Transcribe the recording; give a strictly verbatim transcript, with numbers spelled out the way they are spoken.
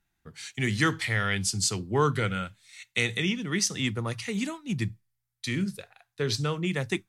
or, you know, your parents. And so we're going to, and, and even recently you've been like, hey, you don't need to do that. There's no need. I think